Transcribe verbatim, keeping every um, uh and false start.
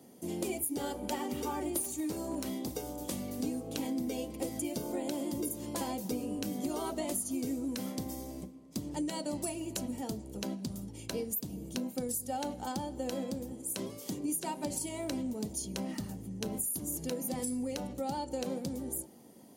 It's not that hard, it's true. You can make a difference by being your best you. Another way to help the world is thinking first of others. You start by sharing what you have with sisters and with brothers.